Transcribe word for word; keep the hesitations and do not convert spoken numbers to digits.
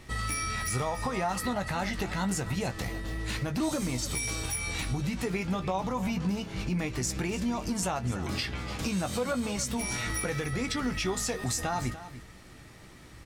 Z roko jasno nakažite, kam zavijate. Na drugem mestu. Bodite vedno dobro vidni, imejte sprednjo in zadnjo luč. In na prvem mestu pred rdečo lučjo se ustavite.